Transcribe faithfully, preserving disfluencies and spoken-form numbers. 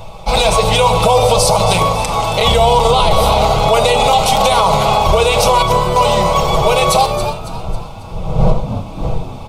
If you don't go for something in your own life, when they knock you down, when they try to